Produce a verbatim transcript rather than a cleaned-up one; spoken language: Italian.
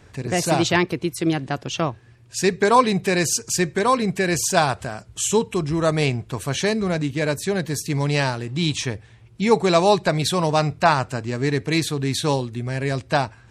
Beh, si dice anche Tizio mi ha dato ciò. Se però, l'interess- se però l'interessata, sotto giuramento, facendo una dichiarazione testimoniale, dice io quella volta mi sono vantata di avere preso dei soldi, ma in realtà